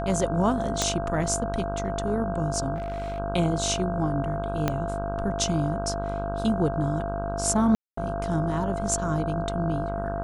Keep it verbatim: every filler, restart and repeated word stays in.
As it was, she pressed the picture to her bosom as she wondered if, perchance, he would not some day come out of his hiding to meet her.